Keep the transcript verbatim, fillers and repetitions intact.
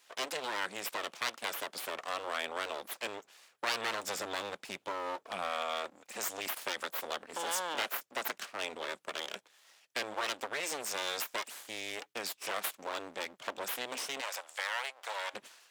interviewer, he's done a podcast episode on Ryan Reynolds, and Ryan Reynolds is among the people, uh, his least favorite celebrities. That's, mm. that's, that's a kind way of putting it. And one of the reasons is that he is just one big publicity machine. He has a very good